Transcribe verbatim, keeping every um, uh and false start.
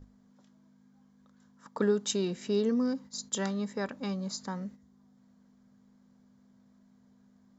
включи фильмы с дженнифер энистон